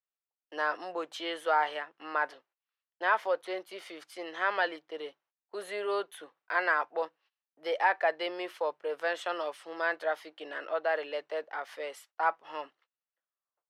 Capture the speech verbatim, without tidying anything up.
na mgbochi ịzụ ahịa mmadụ. N'afọ twenty fifteen, ha malitere kụziri otu a na-akpọ The Academy for Prevention of Human Trafficking and Other Related Affairs (TAPHUM).